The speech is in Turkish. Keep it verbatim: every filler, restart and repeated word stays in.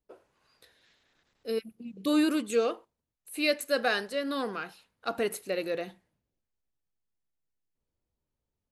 Ee, Doyurucu. Fiyatı da bence normal. Aperatiflere göre.